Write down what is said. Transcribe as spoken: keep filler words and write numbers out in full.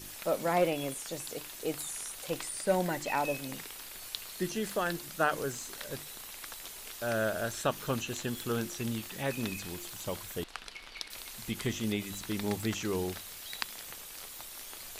But writing is just, it it's, takes so much out of me. Did you find that was a, uh, a subconscious influence in you heading in towards photography? Because you needed to be more visual